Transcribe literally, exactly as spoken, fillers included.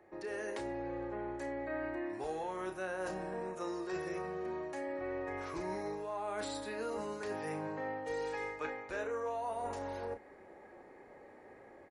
Dead, more than the living, who are still living, but better off